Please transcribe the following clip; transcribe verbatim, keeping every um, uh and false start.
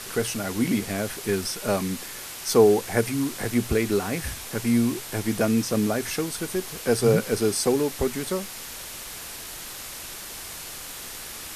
The question I really have is, um, so have you have you played live? Have you have you done some live shows with it as a mm-hmm. as a solo producer?